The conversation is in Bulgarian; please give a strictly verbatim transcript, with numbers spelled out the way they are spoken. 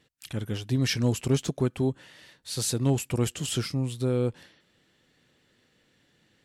как да кажа, да имаш едно устройство, което с едно устройство всъщност да